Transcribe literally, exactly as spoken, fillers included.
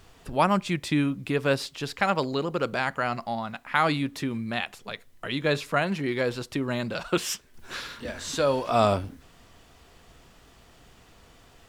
why don't you two give us just kind of a little bit of background on how you two met? Like, are you guys friends or are you guys just two randos? Yeah, so uh,